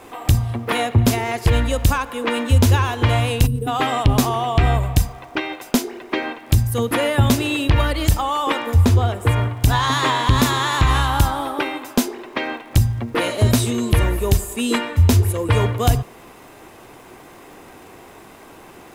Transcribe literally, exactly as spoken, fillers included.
Kept cash in your pocket when you got laid off. So tell me, what is all the fuss about? Get shoes on your feet so your butt